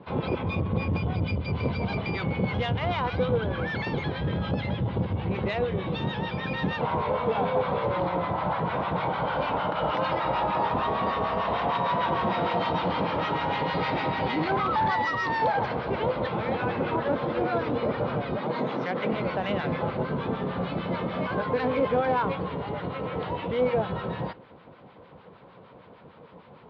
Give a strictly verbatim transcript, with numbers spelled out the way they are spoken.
Jangan ada. Ini Daud. Setting ini kita ni nak. Sekarang kita doa. Tiga.